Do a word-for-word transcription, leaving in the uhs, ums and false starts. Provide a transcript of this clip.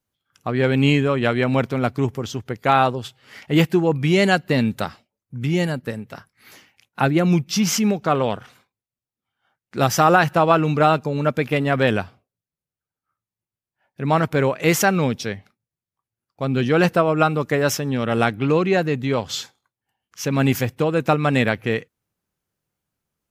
Había venido y había muerto en la cruz por sus pecados. Ella estuvo bien atenta, bien atenta. Había muchísimo calor. La sala estaba alumbrada con una pequeña vela. Hermanos, pero esa noche, cuando yo le estaba hablando a aquella señora, la gloria de Dios se manifestó de tal manera que